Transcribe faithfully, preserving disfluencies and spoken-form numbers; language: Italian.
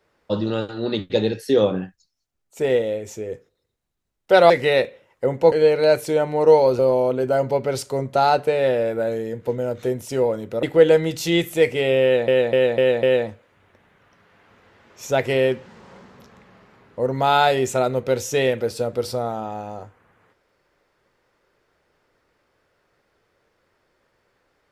o di un'unica direzione. Sì, sì. Però è che è un po' che le relazioni amorose le dai un po' per scontate, dai un po' meno attenzioni, però di quelle amicizie che eh, eh, eh, si sa che ormai saranno per sempre, se c'è una persona